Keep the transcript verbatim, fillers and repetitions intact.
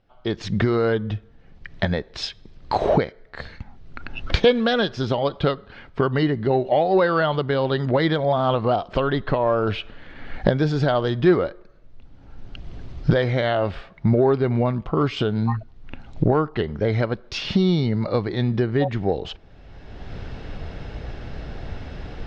it's good, and it's quick. Ten minutes is all it took for me to go all the way around the building, wait in a line of about thirty cars, and this is how they do it. They have more than one person working. They have a team of individuals.